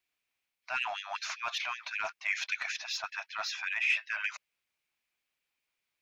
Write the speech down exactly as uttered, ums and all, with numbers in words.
Dan huwa mod faċli u interattiv ta' kif tista' titrasferixxi tal-informazzjoni.